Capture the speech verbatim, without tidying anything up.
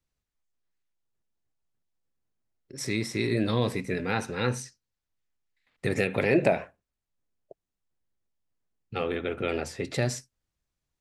Sí, sí, no, sí tiene más, más. Debe tener cuarenta. No, yo creo que con las fechas.